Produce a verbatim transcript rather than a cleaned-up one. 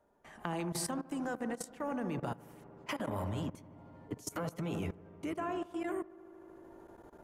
I'm something of an astronomy buff. Hello, Almeid. It's nice to meet you. Did I hear